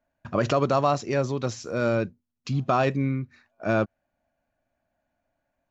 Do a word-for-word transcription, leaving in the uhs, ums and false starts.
Aber ich glaube, da war es eher so, dass äh, die beiden äh,